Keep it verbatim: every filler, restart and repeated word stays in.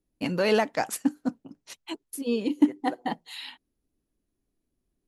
Yendo de la casa. Sí.